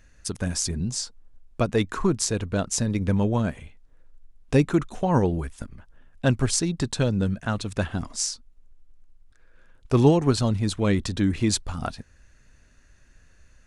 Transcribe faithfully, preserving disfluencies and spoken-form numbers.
of their sins, but they could set about sending them away. They could quarrel with them and proceed to turn them out of the house. The Lord was on his way to do his part